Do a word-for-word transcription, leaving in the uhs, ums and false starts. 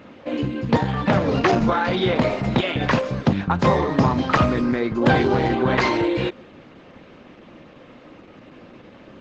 Right, yeah, yeah. I told him I'm coming, make way, way, way.